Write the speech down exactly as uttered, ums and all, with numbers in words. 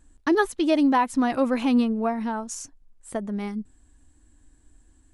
"I must be getting back to my overhanging warehouse," said the man.